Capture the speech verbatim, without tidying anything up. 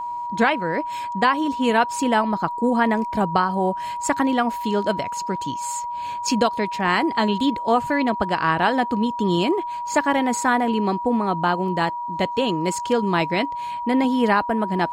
driver dahil hirap silang makakuha ng trabaho sa kanilang field of expertise. Si Doctor Tran ang lead author ng pag-aaral na tumitingin sa karanasan ng limampung mga bagong dat- dating na skilled migrant na nahihirapan maghanap